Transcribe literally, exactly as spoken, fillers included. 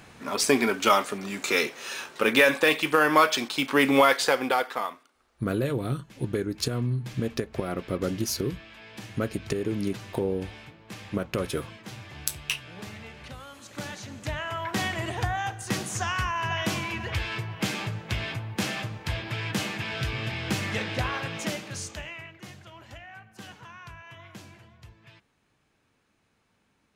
And I was thinking of John from the U K. But again, thank you very much, and keep reading wax seven dot com. Malewa obedo cham mete kwaro pabangiso makitero nyiko matocho.